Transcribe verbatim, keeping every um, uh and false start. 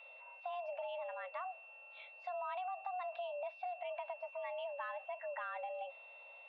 Sage green అనమాట. So body మొత్తం మనకి ఇండస్ట్రియల్ ప్రింట్ అయితే వచ్చేసిందండి. బాగా లైక్ గార్డెన్ లైక్